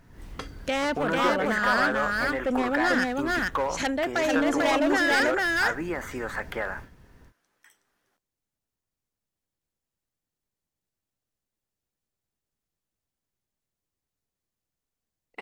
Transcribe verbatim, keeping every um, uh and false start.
แกผลแกผลนะเป็นไงบ้างไงบ้างอ่ะฉันได้ไปนิวซีแลนด์แล้วนะแล้วนะhabía sido saqueada